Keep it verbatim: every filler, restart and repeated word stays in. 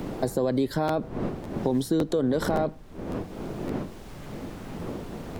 สวัสดีครับผมซื้อต้นเด้อครับ